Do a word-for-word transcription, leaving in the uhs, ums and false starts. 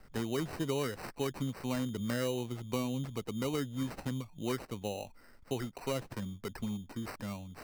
They wasted oil, scorching flame the marrow of his bones, but the miller used him worst of all, for he crushed him between two stones.